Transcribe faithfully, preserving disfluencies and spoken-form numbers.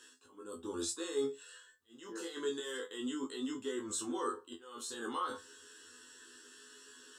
coming up doing his thing, and you yeah. came in there and you and you gave him some work. You know what I'm saying? And my